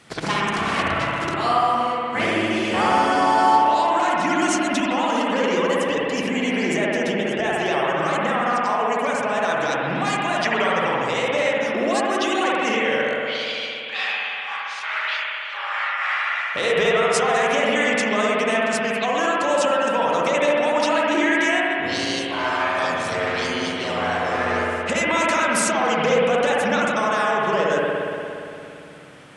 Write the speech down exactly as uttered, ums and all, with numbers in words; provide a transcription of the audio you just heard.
All Hit Radio. All right, you're listening to All Hit Radio, and it's fifty-three degrees at thirteen minutes past the hour. And right now on our request line, I've got Mike Ledgerwood on the phone. Hey, babe, what would you like to hear? Hey, babe, I'm sorry, I can't hear you too well. You're going to have to speak a little closer into the phone. Okay, babe, what would you like to hear again? We are observing your Earth. Hey, Mike, I'm sorry, babe, but that's not on our playlist.